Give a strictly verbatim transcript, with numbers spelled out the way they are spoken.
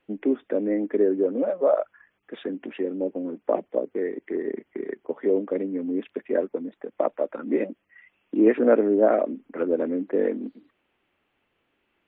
Tus también, creo yo, nueva, que se entusiasmó con el Papa, que, que, que cogió un cariño muy especial con este Papa también. Y es una realidad verdaderamente